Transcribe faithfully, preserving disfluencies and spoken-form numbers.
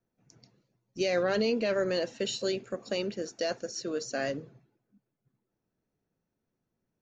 The Iranian government officially proclaimed his death a suicide.